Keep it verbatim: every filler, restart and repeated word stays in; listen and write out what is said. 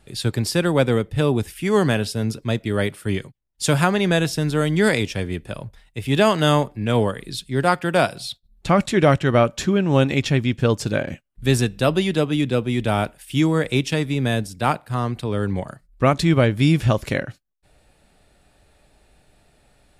So consider whether a pill with fewer medicines might be right for you. So how many medicines are in your H I V pill? If you don't know, no worries. Your doctor does. Talk to your doctor about two in one H I V pill today. Visit w w w dot fewer h i v meds dot com to learn more. Brought to you by ViiV Healthcare.